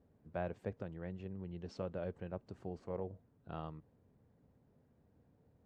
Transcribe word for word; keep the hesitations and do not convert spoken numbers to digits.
bad effect on your engine when you decide to open it up to full throttle. Um,